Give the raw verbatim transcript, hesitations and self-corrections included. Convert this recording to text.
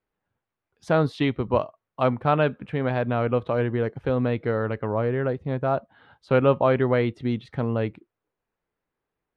it sounds stupid, but I'm kind of between my head now. I'd love to either be like a filmmaker or like a writer, like thing like that. So I'd love either way to be just kind of like